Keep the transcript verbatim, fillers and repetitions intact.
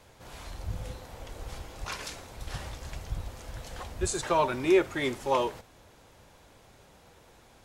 This is called a neoprene float.